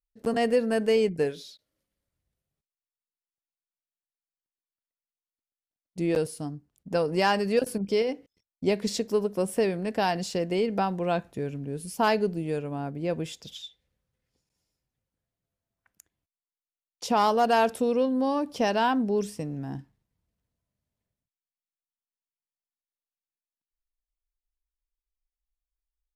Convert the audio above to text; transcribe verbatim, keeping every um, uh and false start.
nedir ne değildir diyorsun. Do- Yani diyorsun ki yakışıklılıkla sevimlilik aynı şey değil. Ben Burak diyorum diyorsun. Saygı duyuyorum abi. Yapıştır. Çağlar Ertuğrul mu? Kerem Bürsin mi?